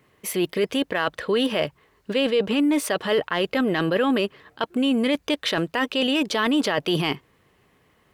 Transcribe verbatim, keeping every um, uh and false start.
स्वीकृति प्राप्त हुई है, वे विभिन्न सफल आइटम नंबरों में अपनी नृत्य क्षमता के लिए जानी जाती हैं।